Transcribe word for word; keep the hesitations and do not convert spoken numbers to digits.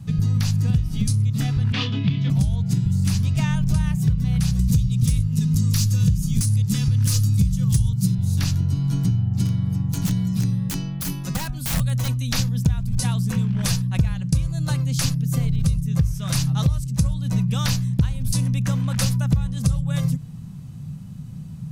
the groove, cause you could never know the future all too soon. You gotta blast a minute when you get in the groove, cause you could never know the future all too soon. What happens, dog? I think the year is now two thousand one. I got a feeling like the ship is headed into the sun. I lost control of the gun. I am soon to become a ghost. I find there's nowhere to